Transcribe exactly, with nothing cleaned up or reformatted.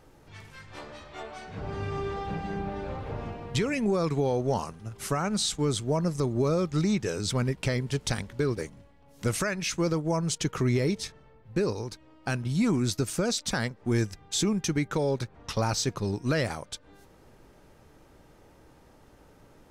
During World War One, France was one of the world leaders when it came to tank building. The French were the ones to create, build, and use the first tank with soon-to-be-called classical layout.